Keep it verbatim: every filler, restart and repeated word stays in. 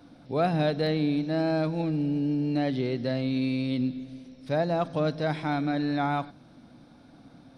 وهديناه النجدين فلاقتحم العقبة